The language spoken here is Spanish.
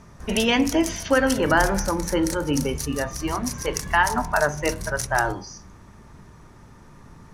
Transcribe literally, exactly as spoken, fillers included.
Los vivientes fueron llevados a un centro de investigación cercano para ser tratados.